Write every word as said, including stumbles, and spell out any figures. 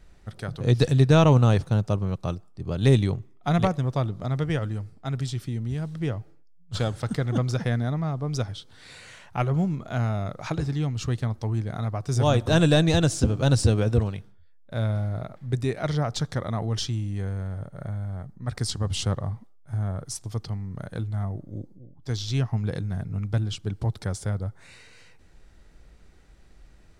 ميركاتو. الإدارة ونايف كان يطالب بإقالة ديبالا ليه اليوم؟ أنا بعدني بطالب، أنا ببيعه اليوم، أنا بيجي في يومية ببيعه. شاب فكرني بمزح يعني، أنا ما بمزحش. على العموم حلقة اليوم شوي كانت طويلة، أنا بعتذر وايد أنا لأني أنا السبب أنا السبب اعذروني. أه بدي أرجع أتشكر أنا أول شيء أه مركز شباب الشارقة أه استضافتهم إلنا وتشجيعهم لإلنا إنه نبلش بالبودكاست هذا.